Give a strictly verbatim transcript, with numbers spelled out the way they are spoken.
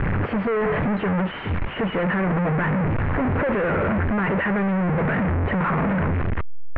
其实你只要去学他的模板，或者买他的那个模板就好了。